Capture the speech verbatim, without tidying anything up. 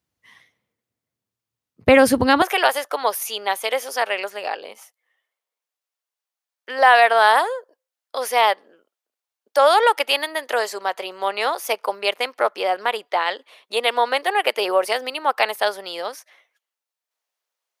Pero supongamos que lo haces como sin hacer esos arreglos legales. La verdad, o sea, todo lo que tienen dentro de su matrimonio se convierte en propiedad marital, y en el momento en el que te divorcias, mínimo acá en Estados Unidos